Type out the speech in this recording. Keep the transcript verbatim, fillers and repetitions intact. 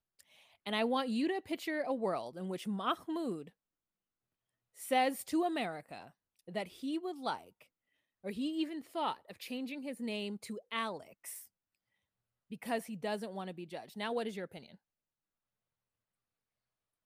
And I want you to picture a world in which Mahmoud says to America that he would like, or he even thought of changing his name to Alex because he doesn't want to be judged. Now, what is your opinion?